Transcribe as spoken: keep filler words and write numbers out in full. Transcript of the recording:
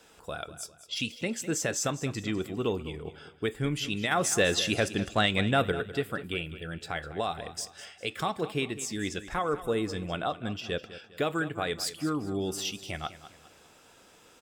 Clouds. She thinks this has something to do with little you, with whom she now says she has been playing another, different game their entire lives. A complicated series of power plays and one-upmanship, governed by obscure rules she cannot